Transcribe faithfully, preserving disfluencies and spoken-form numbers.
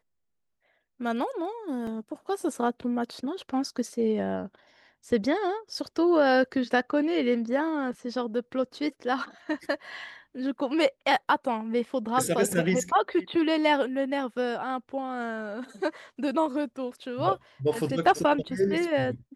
Maintenant, non, euh, pourquoi ce sera too much? Non, je pense que c'est euh, c'est bien, hein. Surtout euh, que je la connais, elle aime bien euh, ces genres de plot twist là. Du coup, mais euh, attends, mais il faudra, Ça fa- reste un faudrait risque. pas que tu l'éner- l'énerves à un point euh, de non-retour, tu vois. Bon, bon, Euh, C'est faudra, ta femme, tu faudra sais. euh,